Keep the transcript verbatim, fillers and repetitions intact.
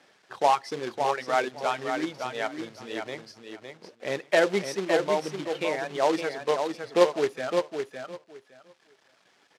clocks in his morning riding time. He reads in the afternoons and the evenings. And every single moment he can, he always has a book with him.